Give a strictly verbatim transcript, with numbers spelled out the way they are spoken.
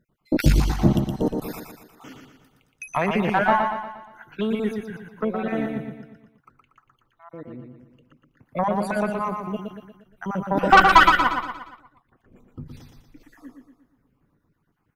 I have please quickly. I want to send them.